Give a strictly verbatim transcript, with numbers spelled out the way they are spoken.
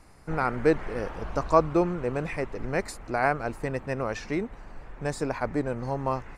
عن بدء التقدم لمنحة الميكس لعام ألفين واتنين وعشرين. الناس اللي حابين ان هم